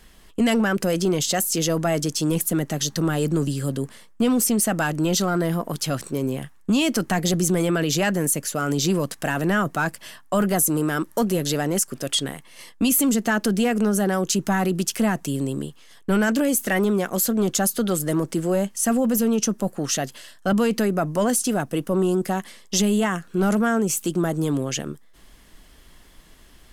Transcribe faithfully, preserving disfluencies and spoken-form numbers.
Inak mám to jediné šťastie, že obaja deti nechceme, takže to má jednu výhodu. Nemusím sa báť neželaného otehotnenia. Nie je to tak, že by sme nemali žiaden sexuálny život, práve naopak, orgazmy mám odjakživa neskutočné. Myslím, že táto diagnóza naučí páry byť kreatívnymi. No na druhej strane mňa osobne často dosť demotivuje sa vôbec o niečo pokúšať, lebo je to iba bolestivá pripomienka, že ja normálny styk mať nemôžem.